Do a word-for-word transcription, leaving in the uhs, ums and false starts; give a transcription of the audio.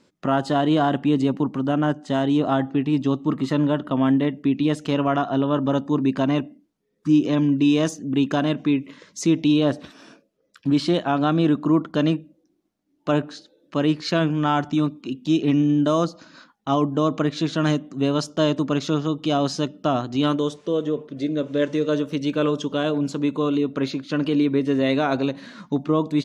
प्राचार्य आरपीए जयपुर, प्रधानाचार्य RPT Jodhpur Kishangarh, commandant PTS Kherwara Alwar Bharatpur Bikaner, पीएमडीएस Bikaner PCTS. विषय आगामी रिक्रूट कनिक परीक्षार्थियों की इंडोर आउटडोर प्रशिक्षण हेतु व्यवस्था हेतु प्रशिक्षकों की आवश्यकता। जी हाँ दोस्तों, जो जिन अभ्यर्थियों का जो फिजिकल हो चुका है उन सभी को प्रशिक्षण के लिए भेजा जाएगा। अगले उपरोक्त